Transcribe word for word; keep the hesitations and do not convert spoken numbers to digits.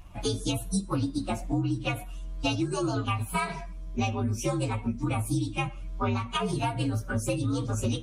estrategias y políticas públicas que ayuden a encauzar la evolución de la cultura cívica con la calidad de los procedimientos electorales